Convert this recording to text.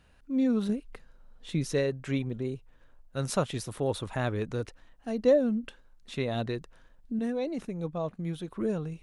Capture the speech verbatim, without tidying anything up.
"Music," she said dreamily, and such is the force of habit that I don't, she added, know anything about music really.